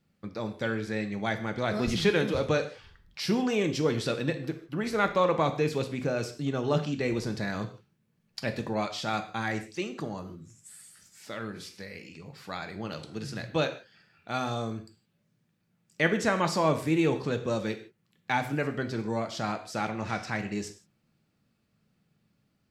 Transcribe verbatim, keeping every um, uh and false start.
on Thursday, and your wife might be like, well, you should enjoy it, but truly enjoy yourself. And the, the reason I thought about this was because, you know, Lucky Day was in town at the garage shop, I think on Thursday or Friday, one of them, but it's that. But um, every time I saw a video clip of it, I've never been to the garage shop, so I don't know how tight it is.